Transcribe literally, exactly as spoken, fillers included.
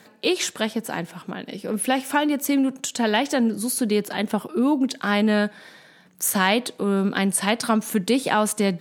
ich spreche jetzt einfach mal nicht. Und vielleicht fallen dir zehn Minuten total leicht, dann suchst du dir jetzt einfach irgendeine Zeit, einen Zeitraum für dich aus, der